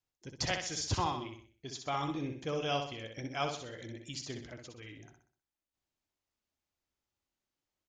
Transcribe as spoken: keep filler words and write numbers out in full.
The Texas tommy is found in Philadelphia and elsewhere in eastern Pennsylvania.